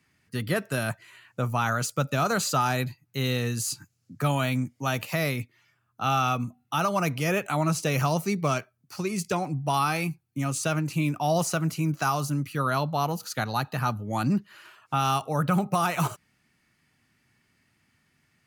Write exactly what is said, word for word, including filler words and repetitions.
to get the the virus. But the other side is going like, hey, um, I don't want to get it. I want to stay healthy, but please don't buy, you know, seventeen all seventeen thousand Purell bottles because I'd like to have one, uh, or don't buy